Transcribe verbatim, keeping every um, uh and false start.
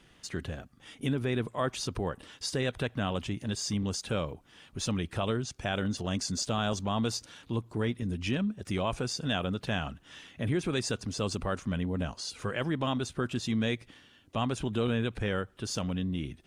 tab. Innovative arch support, stay-up technology, and a seamless toe. With so many colors, patterns, lengths, and styles, Bombas look great in the gym, at the office, and out in the town. And here's where they set themselves apart from anyone else. For every Bombas purchase you make, Bombas will donate a pair to someone in need.